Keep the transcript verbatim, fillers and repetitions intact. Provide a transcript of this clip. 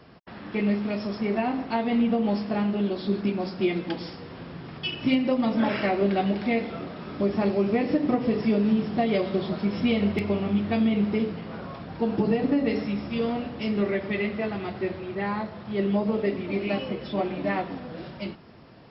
que nuestra sociedad ha venido mostrando en los últimos tiempos, siendo más marcado en la mujer, pues al volverse profesionista y autosuficiente económicamente, con poder de decisión en lo referente a la maternidad y el modo de vivir la sexualidad,